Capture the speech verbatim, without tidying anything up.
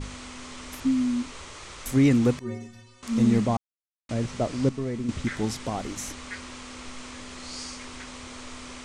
be free and liberated mm. in your body. Right? It's about liberating people's bodies.